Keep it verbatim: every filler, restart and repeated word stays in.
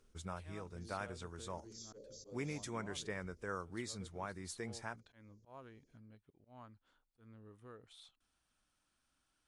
was not healed and died as a result. We need to understand that there are reasons why these things happen. The body and make it one, then the reverse.